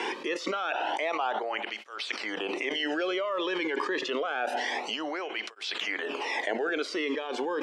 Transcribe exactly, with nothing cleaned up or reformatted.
It's not, am I going to be persecuted? If you really are living a Christian life, you will be persecuted. And we're going to see in God's Word